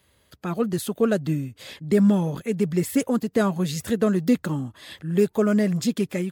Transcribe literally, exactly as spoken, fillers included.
Parole de Sokola deux. Des morts et des blessés ont été enregistrés dans les deux camps. Le colonel Njike Kaï